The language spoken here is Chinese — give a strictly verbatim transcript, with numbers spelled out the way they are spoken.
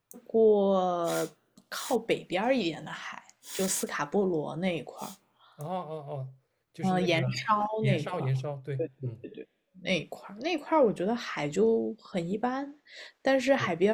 过靠北边一点的海，就斯卡布罗那一块儿。哦哦哦，就是那个盐烧那盐烧盐烧，对，对对对，那一块儿那一块儿我觉得海就很一般，但是海边